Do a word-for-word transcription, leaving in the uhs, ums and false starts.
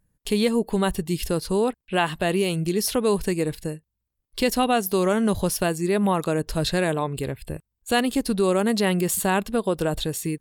که یه حکومت دیکتاتور رهبری انگلیس رو به عهده گرفته. کتاب از دوران نخست وزیری مارگارت تاچر الهام گرفته. زنی که تو دوران جنگ سرد به قدرت رسید